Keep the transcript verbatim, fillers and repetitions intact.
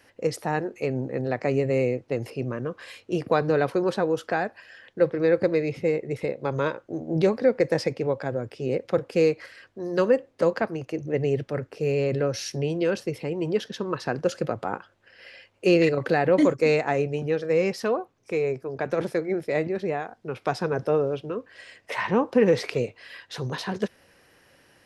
están en en la calle de de encima, ¿no? Y cuando la fuimos a buscar, lo primero que me dice dice: "Mamá, mm, yo creo que te has equivocado aquí, ¿eh? Porque no me toca a mí que venir, porque los niños", dice: "Hay niños que son más altos que papá". Y digo: "Claro, porque hay niños de eso que con catorce o quince años ya nos pasan a todos, ¿no?". "Claro, pero es que son más altos".